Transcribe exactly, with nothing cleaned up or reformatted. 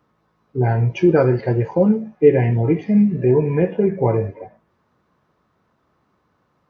La anchura del callejón era en origen de un metro y cuarenta.